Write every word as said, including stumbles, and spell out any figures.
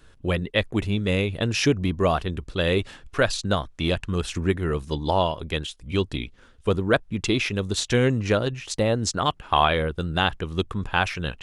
When equity may and should be brought into play, press not the utmost rigor of the law against the guilty, for the reputation of the stern judge stands not higher than that of the compassionate.